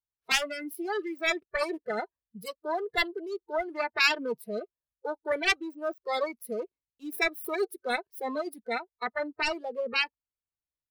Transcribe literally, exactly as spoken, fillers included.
financial result पढ़ि कऽ जे कोन कंपनी कोन व्यापार में छै, ओ कोना बिजनेस करैत छै, ई सब सोचि कऽ समझि कऽ अपन पाइ लगेबाक